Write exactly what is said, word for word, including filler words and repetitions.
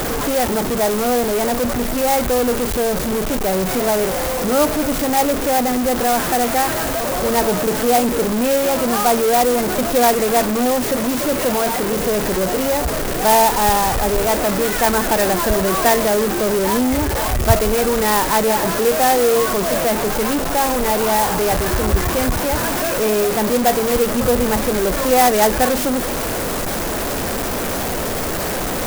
Sí, es una ciudad nueva de mediana complejidad y todo lo que eso significa. Es decir, va a haber nuevos profesionales que van a venir a trabajar acá, una complejidad intermedia que nos va a ayudar y que va a agregar nuevos servicios como el servicio de geriatría, va a agregar también camas para la salud mental de adultos y de niños, va a tener una área completa de consultas de especialistas, un área de atención de urgencia, eh, también va a tener equipos de imagenología de alta resolución.